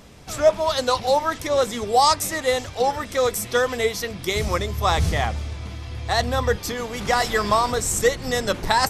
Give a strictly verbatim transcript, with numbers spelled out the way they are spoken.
Triple and the overkill as he walks it in. Overkill Extermination game-winning flag cap. At number two, we got your mama sitting in the pass.